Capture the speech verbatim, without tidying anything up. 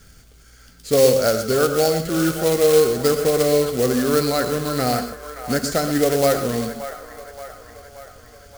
So as they're going through your photos, their photos, whether you're in Lightroom or not, next time you go to Lightroom,